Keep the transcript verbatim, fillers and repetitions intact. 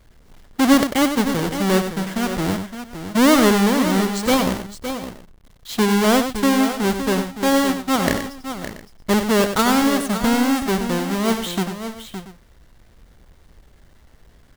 He did everything to make her happy, more and more each day. She loved him with her whole heart, and her eyes burned with the love she